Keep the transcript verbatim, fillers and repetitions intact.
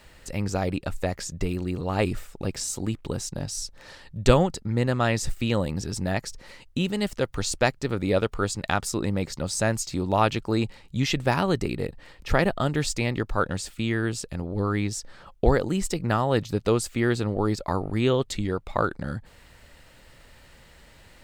Anxiety affects daily life, like sleeplessness. Don't minimize feelings is next. Even if the perspective of the other person absolutely makes no sense to you logically, you should validate it. Try to understand your partner's fears and worries, or at least acknowledge that those fears and worries are real to your partner.